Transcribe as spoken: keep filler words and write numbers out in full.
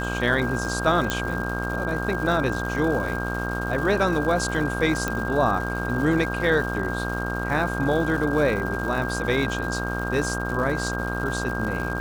sharing his astonishment, but I think not his joy. I read on the western face of the block, in runic characters, half mouldered away with lapse of ages, this thrice accursed name.